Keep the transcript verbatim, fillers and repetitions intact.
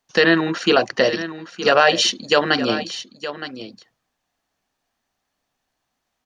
tenen un filacteri i a baix hi ha un anyell.